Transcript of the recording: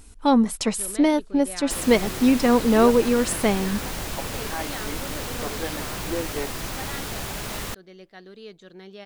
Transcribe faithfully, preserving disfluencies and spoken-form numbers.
Oh, Mister Smith, Mister Smith, you don't know what you're saying. Delle calorie giornaliere